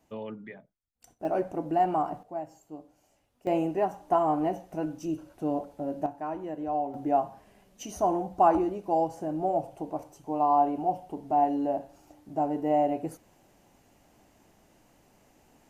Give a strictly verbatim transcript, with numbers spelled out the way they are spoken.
Olbia. Però il problema è questo, che in realtà nel tragitto eh, da Cagliari a Olbia ci sono un paio di cose molto particolari, molto belle da vedere, che